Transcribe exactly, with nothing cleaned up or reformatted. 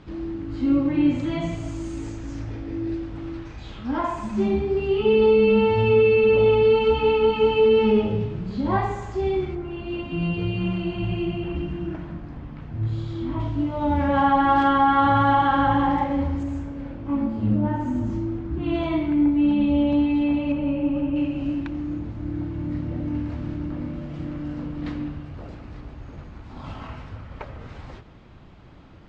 to resist. Trust in me, just in me. Shut your eyes and trust in me.